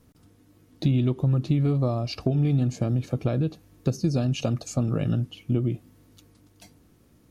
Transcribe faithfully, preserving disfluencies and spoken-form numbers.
Die Lokomotive war stromlinienförmig verkleidet, das Design stammte von Raymond Loewy.